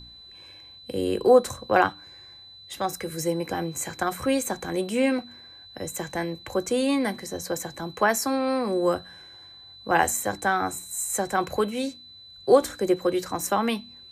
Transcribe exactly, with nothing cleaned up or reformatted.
et autres, voilà. Je pense que vous aimez quand même certains fruits, certains légumes, euh, certaines protéines, que ce soit certains poissons ou euh, voilà, certains, certains produits autres que des produits transformés.